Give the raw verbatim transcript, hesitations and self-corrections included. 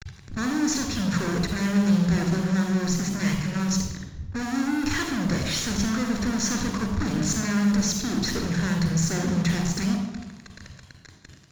One was looking for it wearing the emblem around Ross's neck and asked, "Were you and Cavendish setting over philosophical points now in dispute that you found him so interesting?"